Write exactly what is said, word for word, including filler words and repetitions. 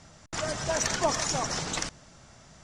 That's fucked up.